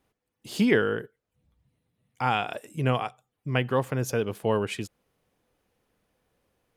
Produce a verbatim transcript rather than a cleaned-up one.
here, uh, you know, my girlfriend has said it before where she's